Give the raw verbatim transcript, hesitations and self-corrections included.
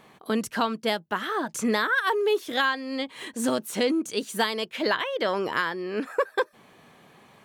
Und kommt der Bart nah an mich ran, so zünd ich seine Kleidung an.